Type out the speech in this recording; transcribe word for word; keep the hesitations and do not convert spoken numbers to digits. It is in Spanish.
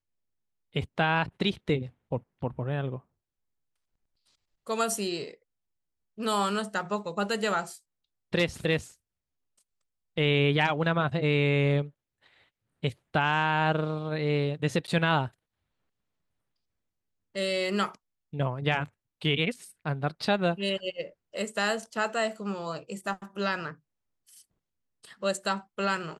¿Estás triste por, por poner algo? ¿Cómo así? No, no es tampoco. ¿Cuántas llevas? Tres, tres. Eh, ya, una más. Eh, estar eh, decepcionada. Eh, no. No, ya. ¿Qué es? Andar chata. Eh, estás chata es como estás plana o estás plano.